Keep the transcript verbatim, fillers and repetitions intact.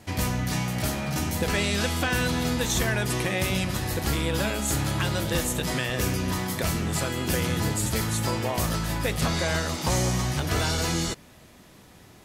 The bailiff and the sheriff came, the peelers and enlisted men, guns and bayonets fixed for war, they took her home and land.